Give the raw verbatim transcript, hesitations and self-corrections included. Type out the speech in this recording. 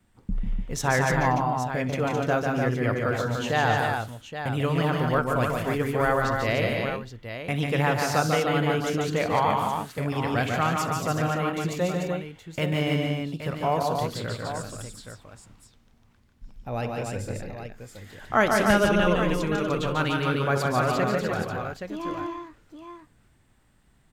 is hire tomorrow, pay him two hundred thousand dollars a year to be our personal chef, and he'd only have to work for like three to four hours a day, and he could have Sunday, Monday, Tuesday off, and we eat at restaurants on Sunday, Monday, Tuesday, and then he could also take surf lessons. I like, I like this idea. I like this idea. All right, All right so, so now that we know what we're going to do with a bunch of money, you want to buy some lotto tickets? Yeah, yeah.